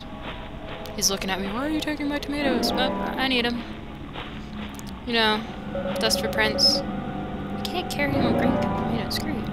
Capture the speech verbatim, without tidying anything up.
He's looking at me. Why are you taking my tomatoes? Well, I need them. You know, dust for prints. I can't carry more green tomatoes. Screw you.